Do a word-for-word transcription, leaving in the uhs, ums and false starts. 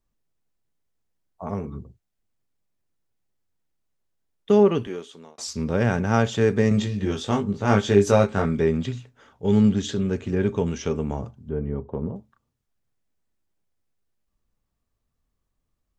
Anladım. Doğru diyorsun aslında. Yani her şey bencil diyorsan her şey zaten bencil. Onun dışındakileri konuşalıma dönüyor konu.